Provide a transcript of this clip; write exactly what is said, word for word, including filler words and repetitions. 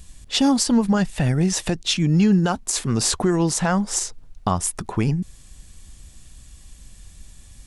"Shall some of my fairies fetch you new nuts from the squirrel's house?" asked the Queen.